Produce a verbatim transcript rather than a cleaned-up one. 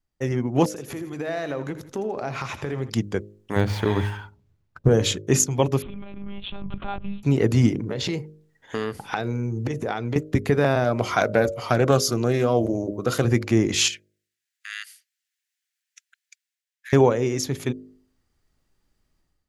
يعني بص، الفيلم ده لو جبته هحترمك جدا. ماشي قول. ماشي، اسم برضه فيلم انيميشن بتاع ديزني قديم، ماشي. مم. عن بيت عن بنت كده مح... بقت محاربة صينية ودخلت الجيش. هو ايه اسم الفيلم؟